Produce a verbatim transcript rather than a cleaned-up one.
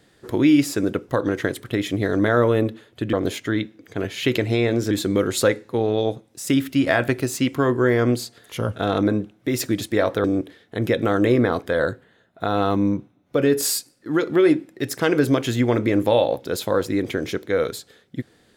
police and the Department of Transportation here in Maryland to do on the street, kind of shaking hands, do some motorcycle safety advocacy programs. Sure. Um, and basically just be out there and, and getting our name out there. Um, but it's re- really, it's kind of as much as you want to be involved as far as the internship goes. You